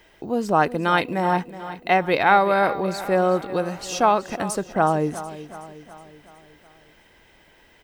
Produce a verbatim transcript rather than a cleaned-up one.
was like a nightmare. Every hour was filled with shock and surprise.